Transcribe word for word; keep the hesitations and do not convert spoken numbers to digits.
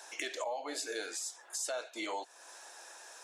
It always is, said the old